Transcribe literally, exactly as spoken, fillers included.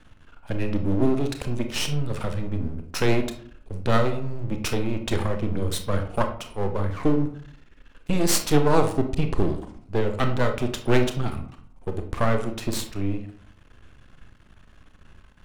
and in the bewildered conviction of having been betrayed, of dying betrayed he hardly knows by what or by whom, he is still of the people, their undoubted great man, or the private history